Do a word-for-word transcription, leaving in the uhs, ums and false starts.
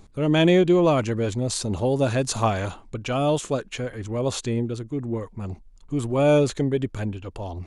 There are many who do a larger business and hold their heads higher, but Giles Fletcher is well esteemed as a good workman, whose wares can be depended upon.